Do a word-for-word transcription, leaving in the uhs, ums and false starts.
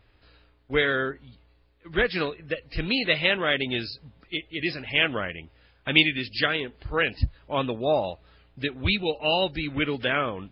where, Reginald, that, to me, the handwriting is, it, it isn't handwriting. I mean, it is giant print on the wall that we will all be whittled down